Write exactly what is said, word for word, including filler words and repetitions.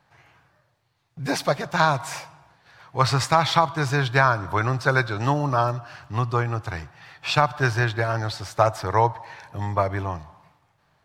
Despachetați! O să sta șaptezeci de ani, voi nu înțelegeți, nu un an, nu doi, nu trei. șaptezeci de ani o să stați robi în Babilon.